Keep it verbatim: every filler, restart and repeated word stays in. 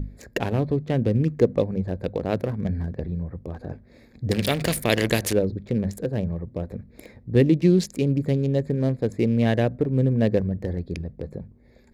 ቃላቶቿን በሚገባ ሁኔታ ተቆጣጥራ መናገር ይኖርባታል። ድምጿን ከፍ አድርጋ ትዕዛዞችን መስጠት አይኖርባትም። በልጅ ውስጥ የእምቢተኝነትን መንፈስ የሚያዳብር ምንም ነገር መደረግ የለበትም።